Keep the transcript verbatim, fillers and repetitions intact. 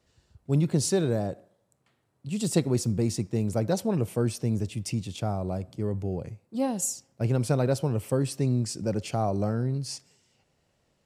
When you consider that, you just take away some basic things. Like, that's one of the first things that you teach a child, like, you're a boy. Yes. Like, you know what I'm saying? Like, that's one of the first things that a child learns.